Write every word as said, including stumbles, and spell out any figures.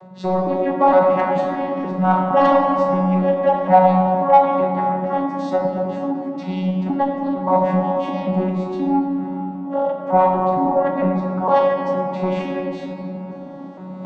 So if your body chemistry is not balanced, then you end up having a variety of different kinds of symptoms, from fatigue to mental emotional changes to uh, problems in organs and glands and tissues.